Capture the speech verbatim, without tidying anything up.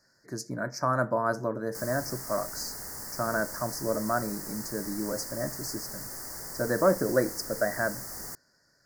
because, you know, China buys a lot of their financial products. China pumps a lot of money into the U S financial system. So they're both elites, but they have